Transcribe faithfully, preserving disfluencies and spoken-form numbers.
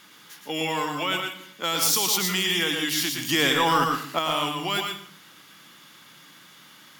or what uh, social media you should get, or uh, what